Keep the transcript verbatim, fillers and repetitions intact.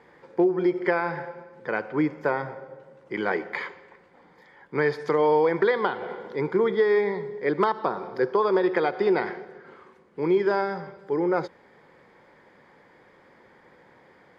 pública, gratuita y laica. Nuestro emblema incluye el mapa de toda América Latina, unida por una